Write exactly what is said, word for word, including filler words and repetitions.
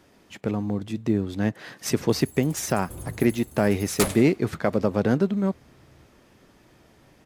Pelo amor de Deus, né? Se fosse pensar, acreditar e receber, eu ficava da varanda do meu